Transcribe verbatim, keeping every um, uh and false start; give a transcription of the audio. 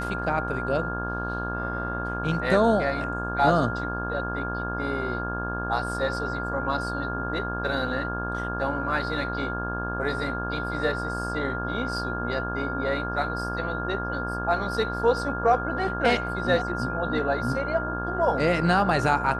ficar, tá ligado? Então... É, aí, no caso, ah, tipo, ia ter que ter acesso às informações do Detran, né? Então, imagina que, por exemplo, quem fizesse esse serviço ia, ter, ia entrar no sistema do Detran. A não ser que fosse o próprio Detran é, que fizesse esse modelo, aí seria muito bom. É, não, mas a, a